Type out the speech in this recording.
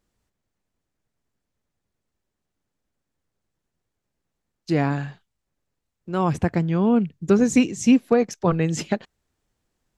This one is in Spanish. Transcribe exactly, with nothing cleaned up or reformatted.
Ya, no, está cañón. Entonces sí, sí fue exponencial.